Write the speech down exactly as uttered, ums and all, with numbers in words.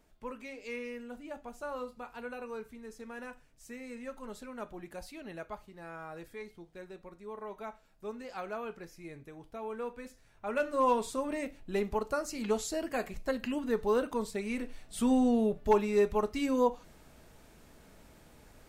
Porque en los días pasados, a lo largo del fin de semana, se dio a conocer una publicación en la página de Facebook del Deportivo Roca, donde hablaba el presidente Gustavo López, hablando sobre la importancia y lo cerca que está el club de poder conseguir su polideportivo.